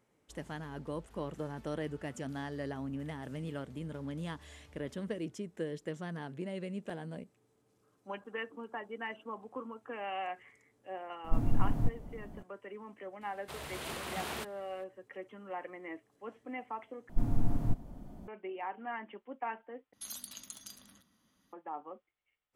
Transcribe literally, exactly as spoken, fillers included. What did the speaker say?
Ștefana Agop, coordonator educațional la Uniunea Armenilor din România. Crăciun fericit, Ștefana, bine ai venit pe la noi! Mulțumesc mult, Adina, și mă bucur mult că uh, astăzi sărbătorim împreună alături de tine Crăciunul armenesc. Pot spune faptul că de iarnă a început astăzi Moldavă